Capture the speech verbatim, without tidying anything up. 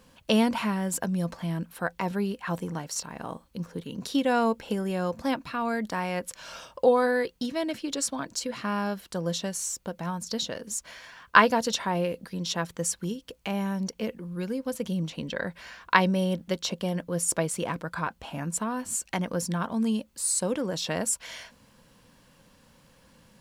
and has a meal plan for every healthy lifestyle, including keto, paleo, plant-powered diets, or even if you just want to have delicious but balanced dishes. I got to try Green Chef this week, and it really was a game changer. I made the chicken with spicy apricot pan sauce, and it was not only so delicious,